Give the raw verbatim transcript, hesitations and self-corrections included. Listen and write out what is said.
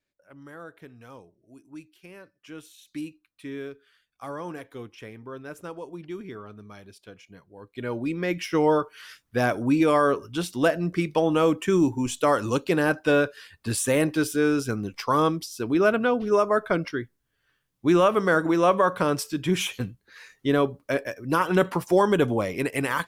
America know. We, we can't just speak to our own echo chamber, and that's not what we do here on the MeidasTouch Network. You know, we make sure that we are just letting people know too, who start looking at the DeSantis's and the Trumps, and we let them know we love our country. We love America. We love our Constitution, you know, not in a performative way, in an